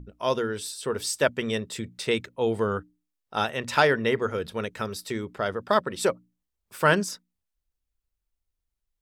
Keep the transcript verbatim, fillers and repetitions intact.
others sort of stepping in to take over uh, entire neighborhoods when it comes to private property. So, friends,